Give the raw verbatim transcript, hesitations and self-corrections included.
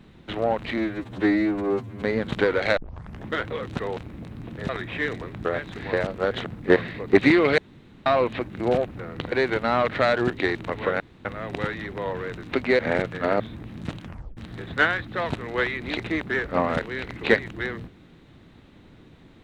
I want you to be with me instead of having. Well, of course, it's not a human. Right. That's yeah, that's yeah. If you have, I'll forget it, and I'll try to regate my well, friend. Uh, well, you've already forget it. Yes. It's nice talking with you. You keep it. All right. We'll, we'll, we'll